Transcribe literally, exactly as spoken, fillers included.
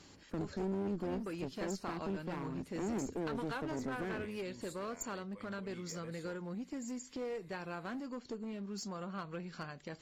می‌کنیم با یکی از فعالان محیط زیست. اما قبل از برقراری ارتباط سلام می‌کنم به روزنامه‌نگار محیط زیست که در روند گفتگوی امروز ما را همراهی خواهد کرد.